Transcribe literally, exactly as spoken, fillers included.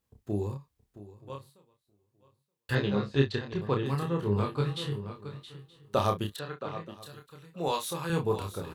ପୁଅ ଏହା ନିମନ୍ତେ ଯେତେ ପରିମାଣର ଋଣ କରିଛି ତାହା ବିଚାର କଲେ ମୁଁ ଅସହାୟ ବୋଧ କରେ।